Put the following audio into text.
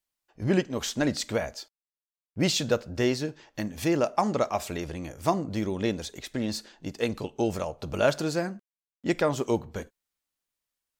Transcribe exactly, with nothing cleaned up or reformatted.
wil ik nog snel iets kwijt. Wist je dat deze en vele andere afleveringen van de Jeroen Leenders Experience niet enkel overal te beluisteren zijn? Je kan ze ook bekijken.